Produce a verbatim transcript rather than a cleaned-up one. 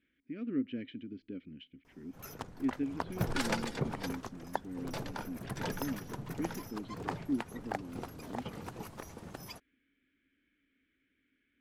The other objection to this definition of truth is that it assumes the law of coherence known, whereas ultimate truth presupposes the truth of the law of causation.